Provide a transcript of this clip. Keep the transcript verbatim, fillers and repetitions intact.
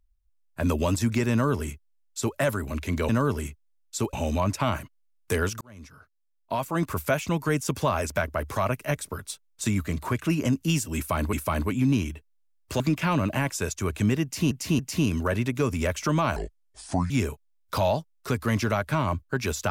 And the ones who get in early so everyone can go in early, so home on time. There's Grainger, offering professional-grade supplies backed by product experts so you can quickly and easily find what you find what you need. Plus, you can count on access to a committed team, team, team ready to go the extra mile for you. Call, click Grainger dot com, or just stop.